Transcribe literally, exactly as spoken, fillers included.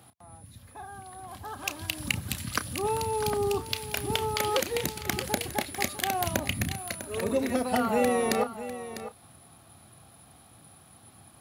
조종사 탄생.